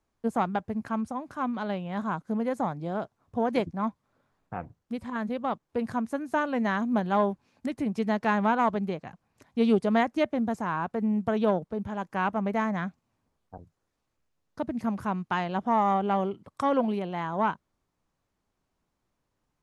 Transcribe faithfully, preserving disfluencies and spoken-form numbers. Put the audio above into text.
คือสอนแบบเป็นคำสองคำอะไรอย่างเงี้ยค่ะคือไม่ได้สอนเยอะเพราะว่าเด็กเนาะครับนิทานที่แบบเป็นคำสั้นๆเลยนะเหมือนเรานึกถึงจินตนาการว่าเราเป็นเด็กอะอยู่ๆจะมายัดเยียดเป็นภาษาเป็นประโยคเป็นพารากราฟอะไม่ได้นะครับก็เป็นคำๆไปแล้วพอเราเข้าโรงเรียนแล้วอะ